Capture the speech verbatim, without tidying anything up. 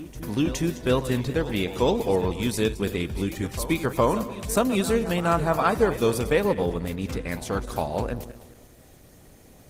Bluetooth built into their vehicle or will use it with a Bluetooth speakerphone. Some users may not have either of those available when they need to answer a call and